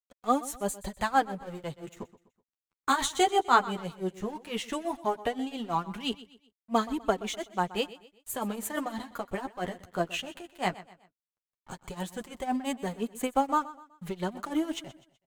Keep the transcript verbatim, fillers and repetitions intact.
અસ્વસ્થતા અનુભવી રહ્યો છું. આશ્ચર્ય પામી રહ્યો છું કે શું હોટલની લોન્ડ્રી મારી પરિષદ માટે સમયસર મારા કપડાં પરત કરશે કે કેમ. અત્યાર સુધી તેમણે દરેક સેવામાં વિલંબ કર્યો છે.